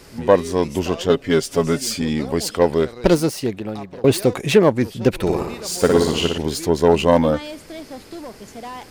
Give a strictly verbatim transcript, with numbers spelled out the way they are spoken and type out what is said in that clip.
Bardzo dużo czerpie z tradycji wojskowych. Prezes Jagiellonii Białystok, Ziemowit Deptuła. Z tego, że zostało założone